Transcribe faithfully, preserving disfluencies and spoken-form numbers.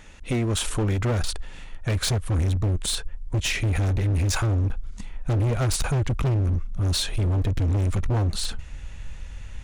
He was fully dressed, except for his boots, which he had in his hand, and he asked her to clean them, as he wanted to leave at once.